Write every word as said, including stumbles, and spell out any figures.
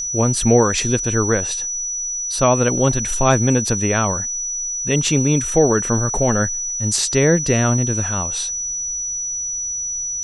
Once more she lifted her wrist, saw that it wanted five minutes of the hour. Then she leaned forward from her corner and stared down into the house.